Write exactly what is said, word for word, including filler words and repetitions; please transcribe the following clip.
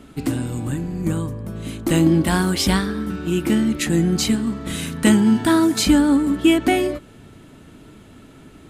的温柔，等到下一个春秋，等到秋也被